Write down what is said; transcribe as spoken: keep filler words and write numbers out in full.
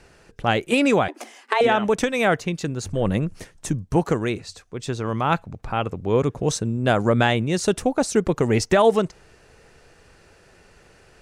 play. Anyway, hey, yeah. um, we're turning our attention this morning to Bucharest, which is a remarkable part of the world, of course, in uh, Romania. So talk us through Bucharest. Delve into